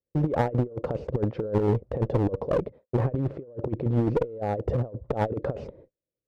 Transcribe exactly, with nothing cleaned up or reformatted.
the ideal customer journey tend to look like? And how do you feel like we could use A I to help guide a customer